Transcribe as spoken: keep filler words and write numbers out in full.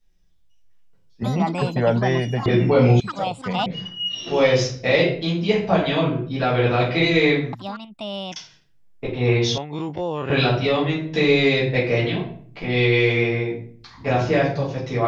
Sí, Festival de, ¿de qué Festival tipo de de, de música? qué ¿Qué tipo tipo de de música? música? Pues, eh, Pues es indie español y la verdad que, relativamente que son grupos relativamente pequeños que gracias a estos festivales